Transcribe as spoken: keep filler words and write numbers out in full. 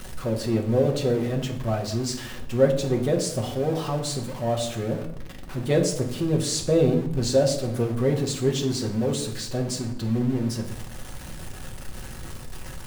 of military enterprises directed against the whole house of Austria, against the King of Spain, possessed of the greatest riches and most extensive dominions of